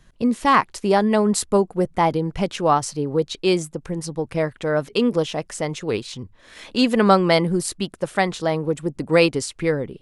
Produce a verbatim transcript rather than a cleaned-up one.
In fact, the unknown spoke with that impetuosity which is the principal character of English accentuation, even among men who speak the French language with the greatest purity.